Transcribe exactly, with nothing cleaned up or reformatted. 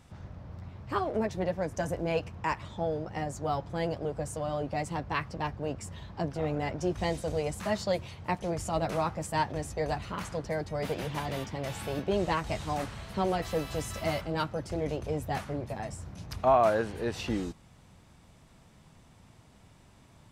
How much of a difference does it make at home as well, playing at Lucas Oil? You guys have back-to-back weeks of doing that defensively, especially after we saw that raucous atmosphere, that hostile territory that you had in Tennessee. Being back at home, how much of just a, an opportunity is that for you guys? Oh, it's, it's huge.